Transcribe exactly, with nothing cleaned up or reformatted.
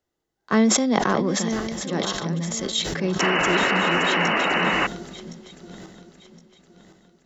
I understand that artworks are judged on message, creativity, contribution, and expression.